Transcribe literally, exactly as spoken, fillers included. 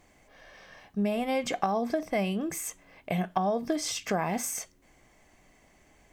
manage all the things and all the stress